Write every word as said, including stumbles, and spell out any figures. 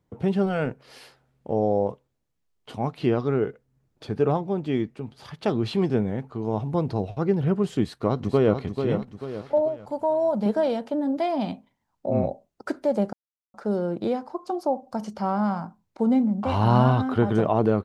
펜션을 어 정확히 예약을 제대로 한 건지 좀 살짝 의심이 되네. 그거 한 번 더 확인을 해볼 수 있을까? 누가 예약했지? 어, 그거 내가 예약했는데, 응. 어, 그때 내가 그 예약 확정서까지 다 보냈는데, 아, 아, 그래, 그래. 맞아. 아, 내가